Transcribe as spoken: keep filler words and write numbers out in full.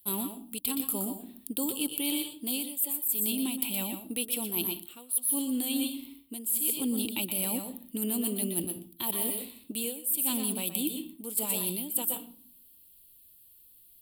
आव बिथांखौ द' एप्रिल नैरोजा जिनै मायथाइयाव बेखेवनाय हाउसफुल नै मोनसे उननि आयदायाव नुनो मोनदोंमोन आरो बियो सिगांनि बायदि बुरजायैनो जाफुंसारदोंमोन।